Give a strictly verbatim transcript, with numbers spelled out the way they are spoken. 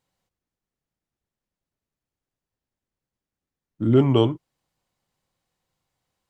Lindern.